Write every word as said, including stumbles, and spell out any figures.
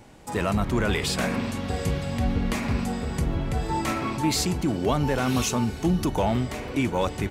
de la naturaleza. Visite wonder amazon punto com y vote